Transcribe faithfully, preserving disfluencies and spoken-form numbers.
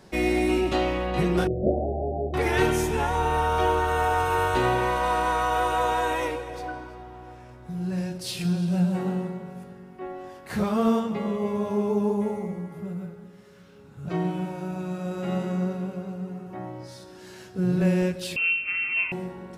In the darkest night, let your love come over us. Let your